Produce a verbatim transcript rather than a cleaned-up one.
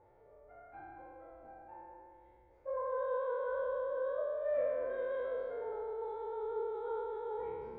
Silent night.